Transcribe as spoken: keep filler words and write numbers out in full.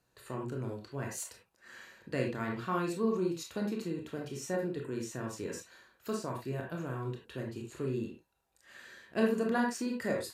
from the northwest. Daytime highs will reach twenty-two to twenty-seven degrees Celsius, for Sofia around twenty-three. Over the Black Sea coast,